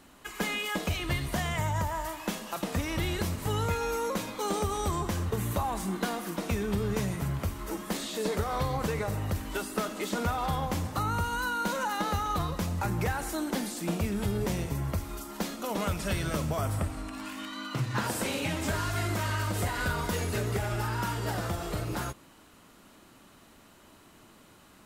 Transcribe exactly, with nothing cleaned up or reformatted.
You should know, oh, I got some news for you, yeah. Go run and tell your little boyfriend. I see you driving round town with the girl I love.